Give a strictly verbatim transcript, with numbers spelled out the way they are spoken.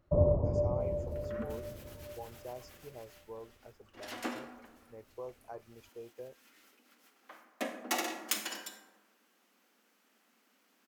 Aside from sport, Bonjasky has worked as a banker, network administrator,